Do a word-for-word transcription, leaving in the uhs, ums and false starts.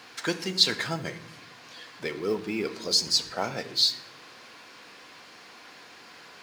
Good things are coming. They will be a pleasant surprise.